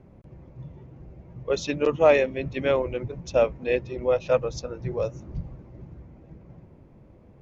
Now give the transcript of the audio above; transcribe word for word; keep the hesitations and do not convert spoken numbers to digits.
Oes unrhyw rhai yn mynd i mewn yn gyntaf neu ydi'n well aros tan y diwedd?